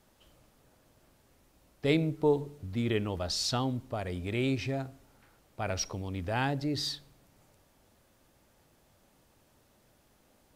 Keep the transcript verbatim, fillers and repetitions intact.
Tempo de renovação para a igreja, para as comunidades.